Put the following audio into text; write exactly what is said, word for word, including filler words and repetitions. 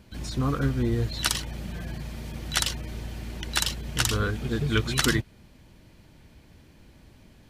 It's not over yet. Although it looks pretty.